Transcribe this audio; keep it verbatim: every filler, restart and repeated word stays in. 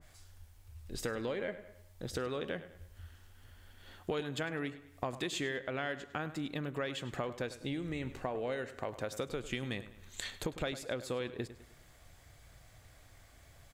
Is there a lighter? Is there a lighter? While in January of this year, a large anti-immigration protest, you mean pro-Irish protest, that's what you mean, took place outside its